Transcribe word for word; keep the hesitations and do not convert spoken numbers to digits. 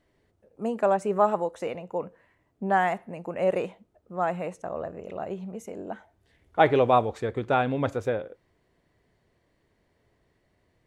Minkälaisia vahvuuksia niin kun näet niin kun eri vaiheista olevilla ihmisillä? Kaikilla on vahvuuksia. Kyllä tämä mun mielestä se